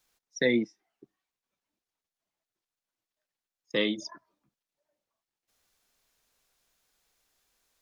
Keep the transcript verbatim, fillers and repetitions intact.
seis, seis,